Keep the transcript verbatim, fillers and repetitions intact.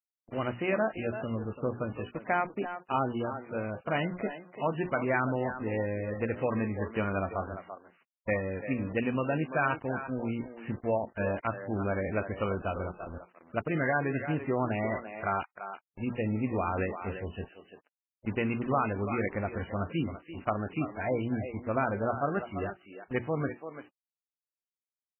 Buonasera, io sono il dottor Francesco Capi, alias Frank. Oggi parliamo eh, delle forme di gestione della farmacia, eh, quindi delle modalità con cui si può eh, assumere la titolarità della farmacia. La prima grande distinzione è tra vita individuale e società. Vita individuale vuol dire che la persona fisica, il farmacista, è il titolare della farmacia. Le forme